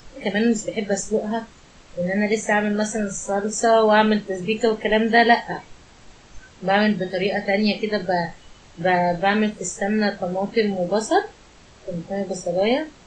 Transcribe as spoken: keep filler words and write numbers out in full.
كمان مش بحب اسلقها ان انا لسه اعمل مثلا الصلصة واعمل تسبيكة والكلام ده، لا بعمل بطريقة تانية كده، بعمل في السمنة طماطم وبصل، طماطم بصلاية